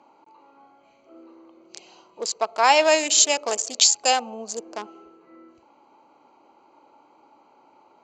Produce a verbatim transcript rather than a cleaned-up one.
успокаивающая классическая музыка